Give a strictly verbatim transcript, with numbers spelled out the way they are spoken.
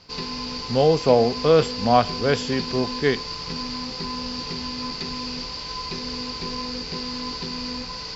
Most of us must reciprocate.